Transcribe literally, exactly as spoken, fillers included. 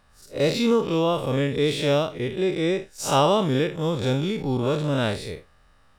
એસિડનો પ્રવાહ ફર્મેન્ટેશન એટલે કે આવા મિલેટનો જંગલી પૂર્વજ મનાય છે.